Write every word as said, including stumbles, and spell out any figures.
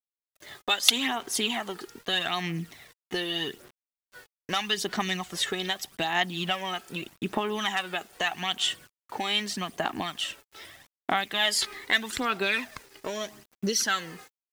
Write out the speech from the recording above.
But see how see how the the um the numbers are coming off the screen. That's bad. You don't want to. You, you probably want to have about that much coins, not that much. All right, guys. And before I go, I want this um